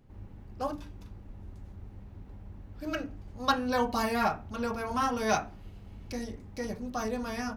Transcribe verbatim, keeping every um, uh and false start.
แล้วเฮ้ยมันมันเร็วไปอ่ะมันเร็วไปมากๆเลยอ่ะแกแกอย่าเพิ่งไปได้ไหมอ่ะ